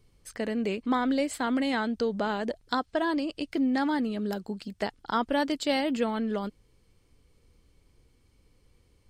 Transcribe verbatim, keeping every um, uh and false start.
ਕਰਨ ਦੇ ਮਾਮਲੇ ਸਾਹਮਣੇ ਆਉਣ ਤੋਂ ਬਾਅਦ ਆਪਰਾ ਨੇ ਇੱਕ ਨਵਾਂ ਨਿਯਮ ਲਾਗੂ ਕੀਤਾ। ਆਪਰਾ ਦੇ ਚੇਅਰ ਜੌਨ ਲੌਨ